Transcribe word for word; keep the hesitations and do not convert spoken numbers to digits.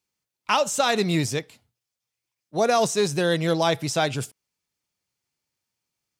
outside of music, what else is there in your life besides your